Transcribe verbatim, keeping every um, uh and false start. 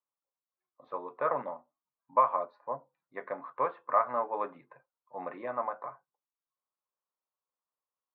Золоте руно – багатство, яким хтось прагне оволодіти, омріяна мета.